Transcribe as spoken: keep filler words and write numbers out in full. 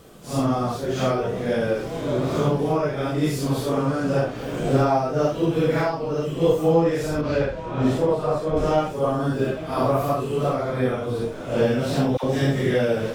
Una speciale che sono cuore grandissimo, sicuramente da, da tutto il campo, da tutto fuori, è sempre disposto ad ascoltare, sicuramente avrà fatto tutta la carriera così. Eh, noi siamo contenti che